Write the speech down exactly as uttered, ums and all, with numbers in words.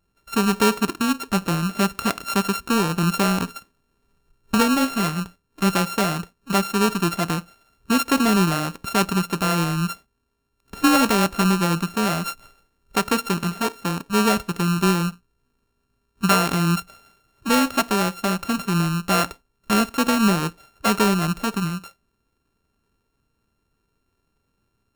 so that they could each of them have kept such a store themselves. When they had, as I said, thus saluted each other, Mister Moneylaws said to Mister Byams, "Who are they upon the road before us?" For Christian and Hopeful were yet within view. Byams, "They're a couple of fair countrymen that, after their move, are going on pilgrimage."